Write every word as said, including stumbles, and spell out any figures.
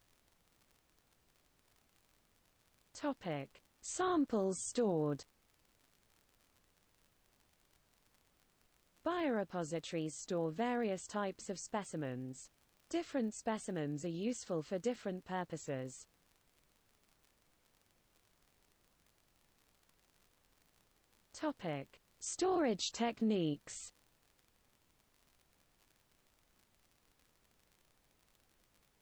Topic: Samples stored. Biorepositories store various types of specimens. Different specimens are useful for different purposes. Topic: Storage techniques.